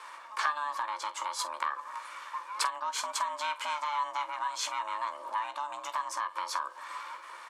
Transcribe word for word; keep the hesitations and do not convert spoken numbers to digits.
탄원서를 제출했습니다. 전국 신천지 피해자 연대 위반 십여 명은 여의도 민주당사 앞에서